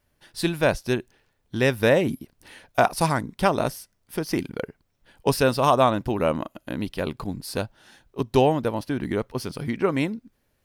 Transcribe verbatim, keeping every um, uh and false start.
Sylvester LeVay. Så han kallas för Silver. Och sen så hade han en polare, Mikael Kunze. Och de, det var en studiegrupp. Och sen så hyrde de in